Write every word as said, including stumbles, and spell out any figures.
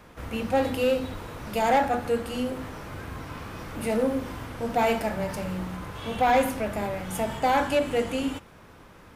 People के ग्यारह पत्तों की जरूर उपाय करना चाहिए। उपाय इस प्रकार है। सप्ताह के प्रति